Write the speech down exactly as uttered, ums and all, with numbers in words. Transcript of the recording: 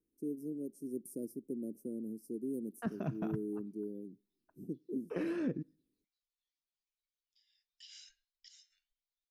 Feels so much she's obsessed with the metro in her city, and it's like, really endearing.